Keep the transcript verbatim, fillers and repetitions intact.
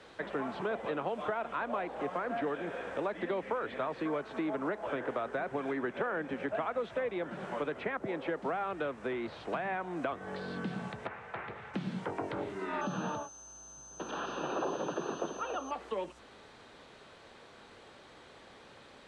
And Smith in a home crowd. I might, if I'm Jordan, elect to go first. I'll see what Steve and Rick think about that when we return to Chicago Stadium for the championship round of the Slam Dunks. I am muscle.